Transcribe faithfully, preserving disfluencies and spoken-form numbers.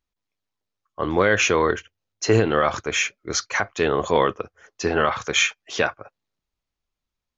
An Maoirseoir Tithinn Oireachtais agus Captaen an Gharda Tithinn Oireachtais a cheapadh.